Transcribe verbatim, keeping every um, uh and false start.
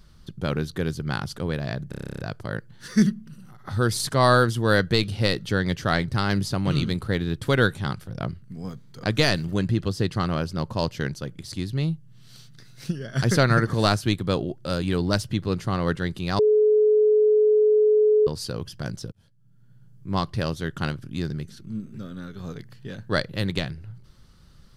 It's about as good as a mask. Oh, wait, I added that part. Her scarves were a big hit during a trying time. Someone mm. even created a Twitter account for them. What? The Again, f- when people say Toronto has no culture, it's like, excuse me? Yeah. I saw an article last week about, uh, you know, less people in Toronto are drinking alcohol. It's so expensive. Mocktails are kind of, you know, they make... Non-alcoholic, yeah. Right, and again,